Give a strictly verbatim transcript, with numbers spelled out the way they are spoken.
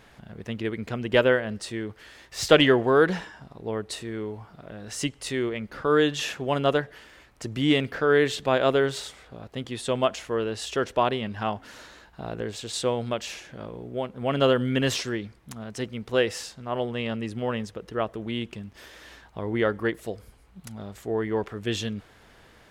Uh, we thank you that we can come together and to study your word, uh, Lord, to uh, seek to encourage one another, to be encouraged by others. Uh, thank you so much for this church body and how uh, there's just so much uh, one, one another ministry uh, taking place, not only on these mornings, but throughout the week. And uh, we are grateful uh, for your provision.